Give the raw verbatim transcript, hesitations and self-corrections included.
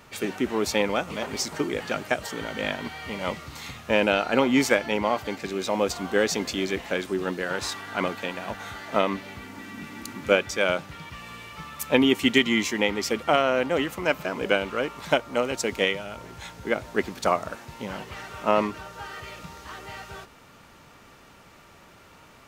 People were saying, wow, man, this is cool, you have John Capsule in our band, you know. And uh, I don't use that name often because it was almost embarrassing to use it because we were embarrassed. I'm okay now. Um, but, uh, and if you did use your name, they said, uh, no, you're from that family band, right? No, that's okay. Uh, we got Ricky Pitar, you know. Um,